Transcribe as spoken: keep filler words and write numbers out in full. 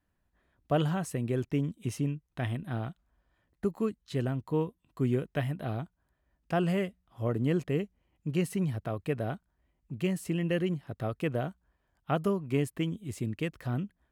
ᱯᱟᱞᱦᱟ ᱥᱮᱸᱜᱮᱞ ᱛᱤᱧ ᱤᱥᱤᱱ ᱛᱟᱦᱮᱸᱫ ᱟ, ᱴᱩᱠᱩᱡ ᱪᱮᱞᱟᱝ ᱠᱚ ᱠᱩᱭᱟᱹᱜ ᱛᱟᱦᱮᱸᱫ ᱟ ᱾ ᱛᱟᱞᱦᱮ ᱦᱚᱲ ᱧᱮᱞᱛᱮ ᱜᱮᱥᱤᱧ ᱦᱟᱛᱟᱣ ᱠᱮᱫᱟ, ᱜᱮᱥ ᱥᱤᱞᱤᱱᱰᱟᱨᱤᱧ ᱦᱟᱛᱟᱣ ᱠᱮᱫᱟ ᱾ ᱟᱫᱚ ᱜᱮᱥ ᱛᱤᱧ ᱤᱥᱤᱱ ᱠᱮᱫ ᱠᱷᱟᱱ